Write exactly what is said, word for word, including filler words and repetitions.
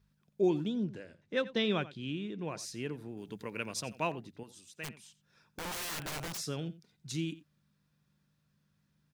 Olinda. Eu tenho aqui no acervo do programa São Paulo de todos os tempos uma gravação de